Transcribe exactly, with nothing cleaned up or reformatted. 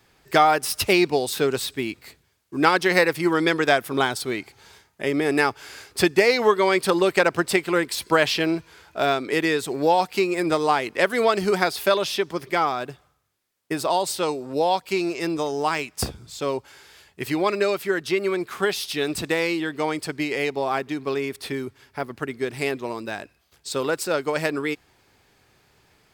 God's table, so to speak. Nod your head if you remember that from last week. Amen. Now, today we're going to look at a particular expression. Um, it is walking in the light. Everyone who has fellowship with God is also walking in the light. So if you want to know if you're a genuine Christian, today you're going to be able, I do believe, to have a pretty good handle on that. So let's uh, go ahead and read.